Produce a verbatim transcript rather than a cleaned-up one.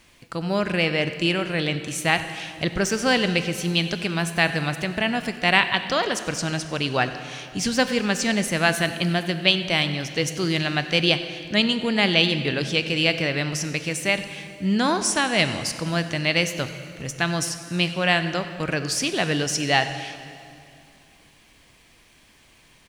Cómo revertir o ralentizar el proceso del envejecimiento que más tarde o más temprano afectará a todas las personas por igual. Y sus afirmaciones se basan en más de veinte años de estudio en la materia. No hay ninguna ley en biología que diga que debemos envejecer. No sabemos cómo detener esto, pero estamos mejorando por reducir la velocidad